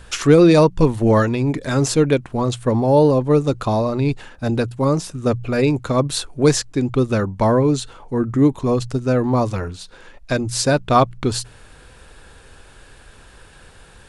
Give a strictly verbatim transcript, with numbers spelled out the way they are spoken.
Shrill yelp of warning answered at once from all over the colony, and at once the playing cubs whisked into their burrows or drew close to their mothers, and set up to